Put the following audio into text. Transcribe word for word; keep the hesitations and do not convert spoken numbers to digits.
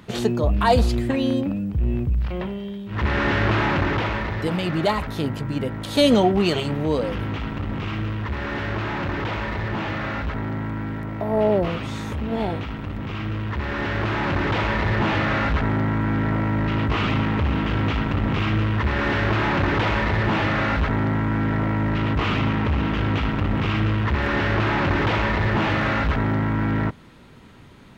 popsicle ice cream, then maybe that kid could be the king of Wheelie-Wood. Oh, snap.